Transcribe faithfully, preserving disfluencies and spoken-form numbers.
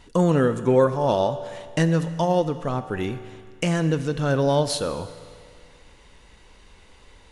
owner of Gore Hall, and of all the property, and of the title also.